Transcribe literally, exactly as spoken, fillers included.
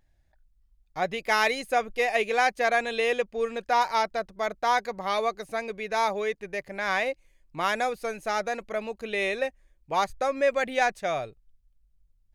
अधिकारीसभकेँ अगिला चरण लेल पूर्णता आ तत्परताक भावक सङ्ग विदा होइत देखनाय मानव संसाधन प्रमुख लेल वास्तवमे बढ़िया छल।